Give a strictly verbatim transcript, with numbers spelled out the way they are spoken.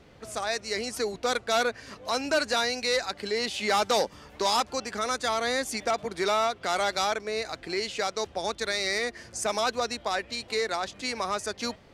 शायद यहीं से उतरकर अंदर जाएंगे अखिलेश यादव। तो आपको दिखाना चाह रहे हैं सीतापुर जिला कारागार में अखिलेश यादव पहुंच रहे हैं। समाजवादी पार्टी के राष्ट्रीय महासचिव